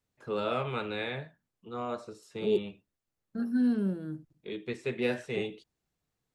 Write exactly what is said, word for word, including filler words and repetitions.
Clama, né? Nossa, E, sim. uhum. Eu percebi assim